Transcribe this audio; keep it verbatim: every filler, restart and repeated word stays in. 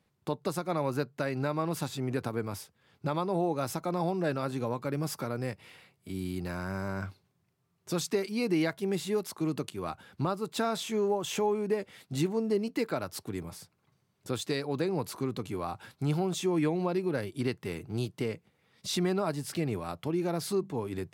取った魚は絶対生の刺身で食べます。生の方が魚本来の味が分かりますからね。いいな。そして家で焼き飯を作るときはまずチャーシューを醤油で自分で煮てから作ります。そしておでんを作るときは日本酒をよんわりぐらい入れて煮て、締めの味付けには鶏ガラスープを入れて